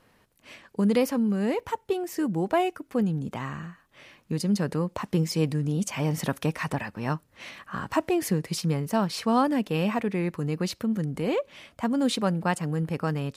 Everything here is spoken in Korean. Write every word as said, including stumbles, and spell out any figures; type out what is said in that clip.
오늘의 선물 팥빙수 모바일 쿠폰입니다. 요즘 저도 팥빙수에 눈이 자연스럽게 가더라고요. 아, 팥빙수 드시면서 시원하게 하루를 보내고 싶은 분들, 담은 오십 원과 장문 백 원에